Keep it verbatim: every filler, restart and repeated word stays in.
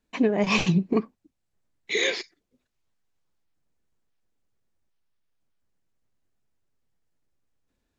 حلوة.